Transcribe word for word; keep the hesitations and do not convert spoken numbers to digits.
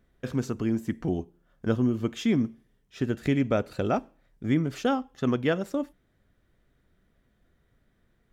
איך מספרים סיפור. אנחנו מבקשים שתתחילי בהתחלה, ואם אפשר, כשמגיע לסוף,